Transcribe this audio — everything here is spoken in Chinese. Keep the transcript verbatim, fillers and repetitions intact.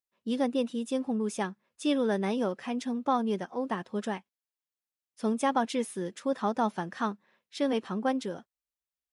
一段电梯监控录像记录了男友堪称暴虐的殴打拖拽，从家暴致死、出逃到反抗，身为旁观者，